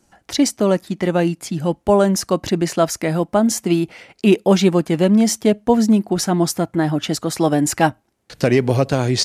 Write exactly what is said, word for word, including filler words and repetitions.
Tři století trvajícího polensko-přibyslavského panství i o životě ve městě po vzniku samostatného Československa. Tady je bohatá